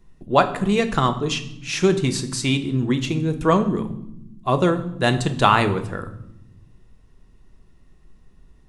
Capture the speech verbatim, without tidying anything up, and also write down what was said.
What could he accomplish should he succeed in reaching the throne room, other than to die with her?